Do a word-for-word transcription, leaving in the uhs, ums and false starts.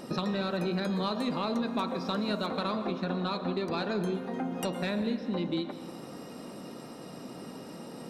सामने आ रही है। माजी हाल में पाकिस्तानी अदाकाराओं की शर्मनाक वीडियो वायरल हुई तो फैमिलीज ने भी